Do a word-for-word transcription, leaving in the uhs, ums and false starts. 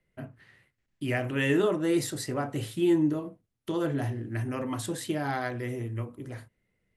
y alrededor de eso se va tejiendo todas las, las normas sociales, lo, las